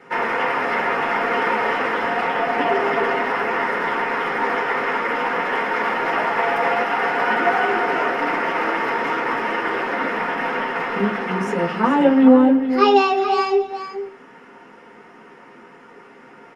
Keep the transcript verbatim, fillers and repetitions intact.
You say hi, everyone. Hi, everyone.